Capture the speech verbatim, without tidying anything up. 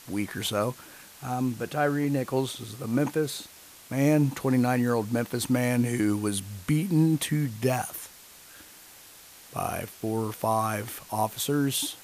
week or so. Um, but Tyre Nichols is the Memphis man, twenty-nine-year-old Memphis man who was beaten to death by four or five officers